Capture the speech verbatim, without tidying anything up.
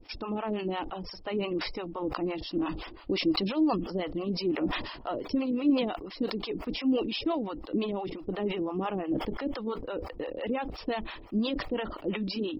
что моральное состояние у всех было, конечно, очень тяжелым за эту неделю. Тем не менее, все-таки почему еще вот меня очень подавило морально, так это вот реакция некоторых людей,